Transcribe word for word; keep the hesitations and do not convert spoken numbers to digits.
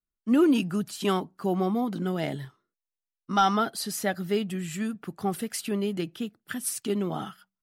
Nous n'y goûtions qu'au moment de Noël. Maman se servait du jus pour confectionner des cakes presque noirs.